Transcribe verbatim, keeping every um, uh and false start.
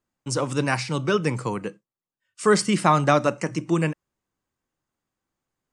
of the National Building Code. First, he found out that Katipunan